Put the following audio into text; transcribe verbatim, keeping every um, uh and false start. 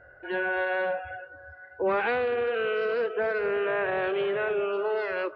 وأنزلنا من الماء